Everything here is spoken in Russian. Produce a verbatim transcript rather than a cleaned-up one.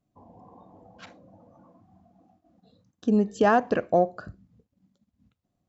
кинотеатр ок